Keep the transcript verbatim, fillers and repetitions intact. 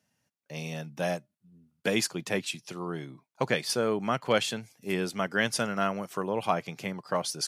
And that basically takes you through. Okay, so my question is, my grandson and I went for a little hike and came across this